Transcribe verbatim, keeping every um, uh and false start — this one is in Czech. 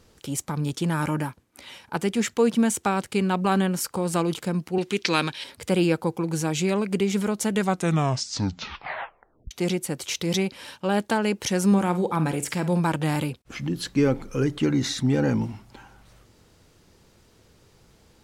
tý z paměti národa. A teď už pojďme zpátky na Blanensko za Luďkem Pulpitlem, který jako kluk zažil, když v roce devatenáct set čtyřicet čtyři létali přes Moravu americké bombardéry. Vždycky, jak letěli směrem